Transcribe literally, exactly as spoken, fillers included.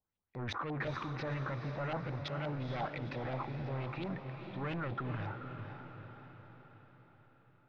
Eusko ikaskuntzaren kapitala pertsonal dira eta erakundeekin duen lotura.